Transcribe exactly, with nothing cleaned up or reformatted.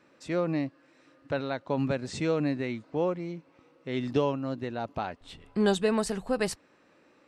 per la conversione dei cuori e il dono della pace. Nos vemos el jueves.